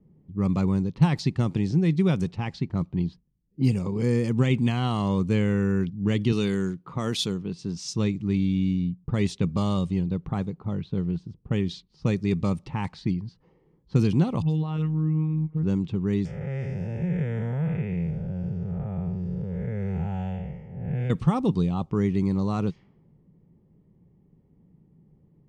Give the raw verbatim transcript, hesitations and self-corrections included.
run by one of the taxi companies, and they do have the taxi companies. You know, uh, right now, their regular car service is slightly priced above, you know, their private car service is priced slightly above taxis. So there's not a whole lot of room for them to raise They're probably operating in a lot of